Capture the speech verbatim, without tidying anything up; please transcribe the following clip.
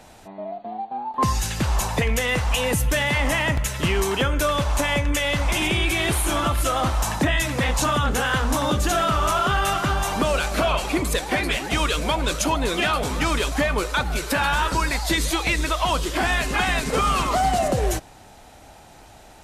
팩맨 is back. 유령도 팩맨 이길 순 없어. 팩맨 천하무적. 뭐라고 힘센 팩맨. 유령 먹는 초능형. 유령 괴물 악기 다 물리칠 수 있는 건 오직 팩맨.